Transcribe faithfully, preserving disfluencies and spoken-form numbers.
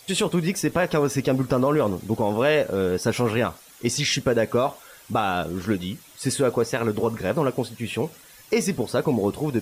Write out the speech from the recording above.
J'ai surtout dit que c'est pas qu'un, c'est qu'un bulletin dans l'urne. Donc en vrai, euh, ça change rien. Et si je suis pas d'accord, bah je le dis. C'est ce à quoi sert le droit de grève dans la Constitution. Et c'est pour ça qu'on me retrouve depuis